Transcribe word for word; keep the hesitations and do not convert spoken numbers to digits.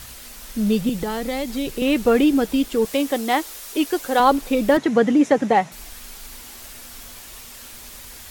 मिगी डर ऐ जे एह् बड़ी मती चोटें कन्नै इक खराब खेढा च बदली सकदा ऐ।